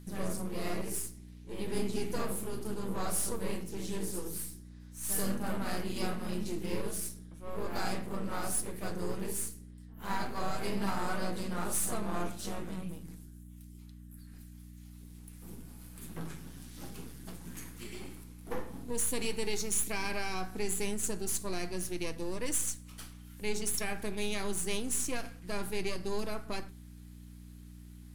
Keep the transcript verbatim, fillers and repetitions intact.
entre as mulheres, e bendito é o fruto do vosso ventre, Jesus. Santa Maria, Mãe de Deus, rogai por nós, pecadores, agora e na hora de nossa morte. Amém. Gostaria de registrar a presença dos colegas vereadores, registrar também a ausência da vereadora Patrícia